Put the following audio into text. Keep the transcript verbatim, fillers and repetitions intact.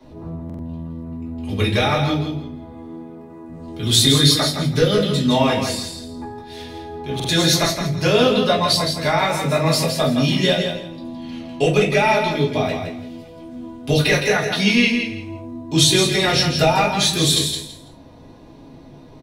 Obrigado pelo Senhor estar cuidando de nós, pelo Senhor estar cuidando da nossa casa, da nossa família. Obrigado, meu Pai, porque até aqui o Senhor tem ajudado os teus filhos.